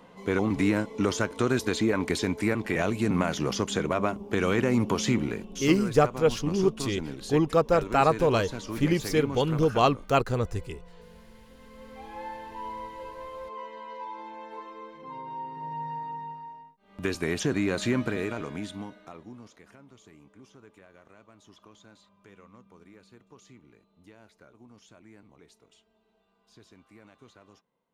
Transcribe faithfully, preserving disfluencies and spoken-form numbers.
Pero un día, los actores decían que sentían que alguien más los observaba, pero era imposible. এই যাত্রা শুরু হচ্ছে কলকাতার তারাতলায় ফিলিপসের বন্ধ বাল্ব কারখানা থেকে। Desde ese día siempre era lo mismo, algunos quejándose incluso de que agarraban sus cosas, pero no podría ser posible, ya hasta algunos salían molestos. Se sentían acosados.